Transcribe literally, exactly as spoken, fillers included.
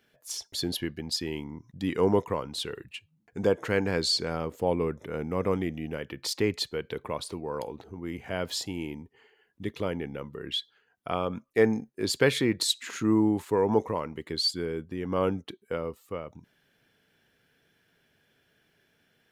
since we've been seeing the Omicron surge. And that trend has uh, followed uh, not only in the United States, but across the world. We have seen decline in numbers. Um, and especially it's true for Omicron because uh, the amount of um,